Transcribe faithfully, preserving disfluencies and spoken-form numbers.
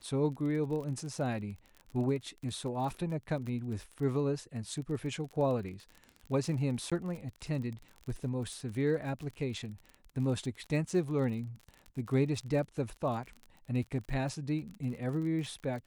so agreeable in society, but which is so often accompanied with frivolous and superficial qualities, was in him certainly attended with the most severe application, the most extensive learning, the greatest depth of thought, and a capacity in every respect